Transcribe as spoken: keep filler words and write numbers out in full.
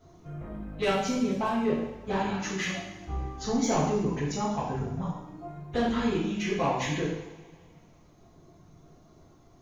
两千年八月，丫丫出生，从小就有着姣好的容貌，但她也一直保持着